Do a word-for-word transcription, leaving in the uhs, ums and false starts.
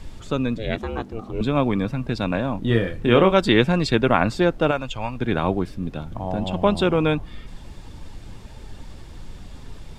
썼는지 예산 같은 거 검증하고 있는 상태잖아요. 예. 여러 가지 예산이 제대로 안 쓰였다라는 정황들이 나오고 있습니다. 일단 어. 첫 번째로는